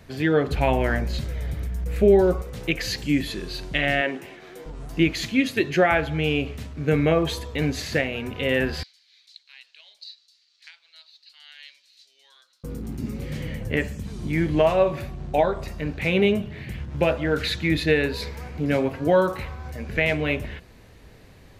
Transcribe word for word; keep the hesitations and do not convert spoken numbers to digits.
Zero tolerance for excuses. And the excuse that drives me the most insane is, I don't have enough time for... If you love art and painting, but your excuse is, you know, with work and family,